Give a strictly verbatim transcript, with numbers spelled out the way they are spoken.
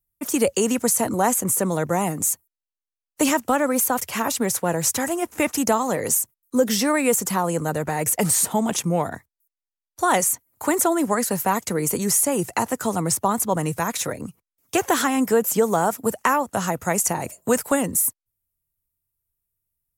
fifty to eighty percent less than similar brands. They have buttery soft cashmere sweaters starting at fifty dollars, luxurious Italian leather bags, and so much more. Plus, Quince only works with factories that use safe, ethical, and responsible manufacturing. Get the high-end goods you'll love without the high price tag with Quince.